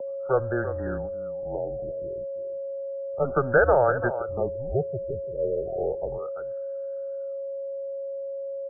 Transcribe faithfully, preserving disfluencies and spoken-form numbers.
from their new languages. And from then on, this magnificent tale, or, or